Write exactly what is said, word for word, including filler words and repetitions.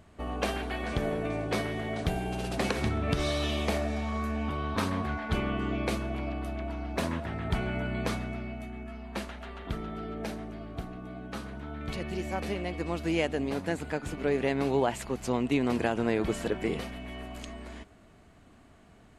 Četiri sata i negde možda jedan minut. Ne znam kako se broji vreme u Leskovcu, ovom divnom gradu na jugu Srbije.